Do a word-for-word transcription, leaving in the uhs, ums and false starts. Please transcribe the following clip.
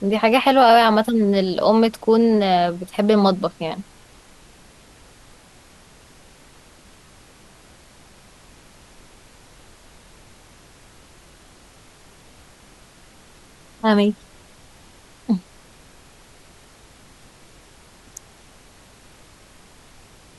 دي حاجة حلوة قوي عامة ان الام تكون آه، بتحب المطبخ يعني. فاهمك.